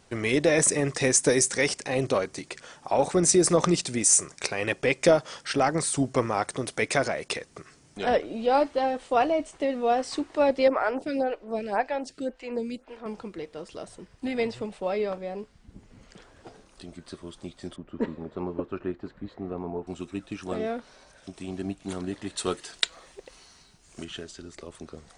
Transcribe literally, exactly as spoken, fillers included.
Die Resümee der S N-Tester ist recht eindeutig, auch wenn sie es noch nicht wissen. Kleine Bäcker schlagen Supermarkt- und Bäckereiketten. Ja. Äh, ja, der vorletzte war super, die am Anfang waren auch ganz gut, die in der Mitte haben komplett auslassen. Wie wenn es vom Vorjahr wären. Dem gibt es ja fast nichts hinzuzufügen. Jetzt haben wir fast ein schlechtes Gewissen, weil wir am Anfang so kritisch waren. Ja. Und die in der Mitte haben wirklich gezeigt, wie scheiße das laufen kann.